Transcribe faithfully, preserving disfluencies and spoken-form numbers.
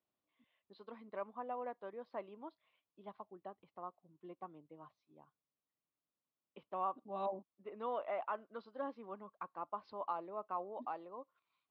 Nosotros entramos al laboratorio, salimos y la facultad estaba completamente vacía. Estaba, Wow. de- no, eh, a- nosotros decimos, bueno, acá pasó algo, acá hubo algo.